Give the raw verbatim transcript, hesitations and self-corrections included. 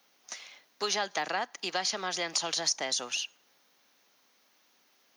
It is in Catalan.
Puja al terrat i baixa amb els llençols estesos.